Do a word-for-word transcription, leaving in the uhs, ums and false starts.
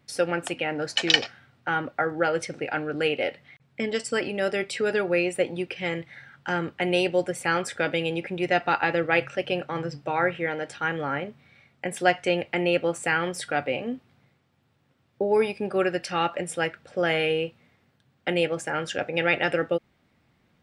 So once again, those two um, are relatively unrelated. And just to let you know, there are two other ways that you can um, enable the sound scrubbing, and you can do that by either right-clicking on this bar here on the timeline and selecting Enable Sound Scrubbing, or you can go to the top and select Play, Enable Sound Scrubbing, and right now they're both